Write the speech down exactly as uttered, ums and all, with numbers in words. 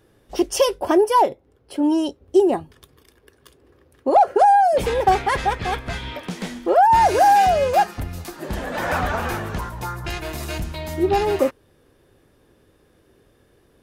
구체 관절 종이 인형. 우후! 신나! 우후! 이번엔 내